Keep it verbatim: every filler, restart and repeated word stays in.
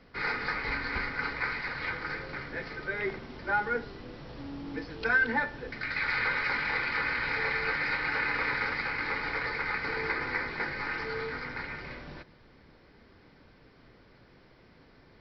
Next, the very glamorous Missus Van Heflin.